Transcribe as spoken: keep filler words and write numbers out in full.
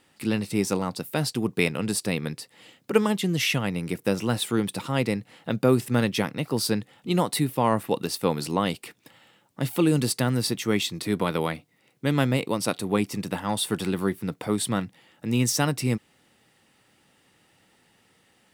Gelinity is allowed to fester would be an understatement, but imagine The Shining if there's less rooms to hide in and both men are Jack Nicholson, and you're not too far off what this film is like. I fully understand the situation too, by the way. Me and my mate once had to wait into the house for a delivery from the postman, and the insanity